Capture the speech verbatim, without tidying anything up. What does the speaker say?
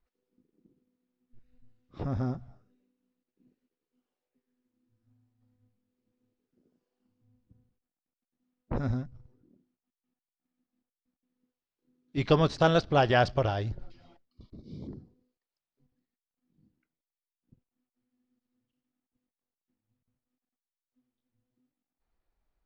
Ajá. Ajá. ¿Y cómo están las playas por ahí?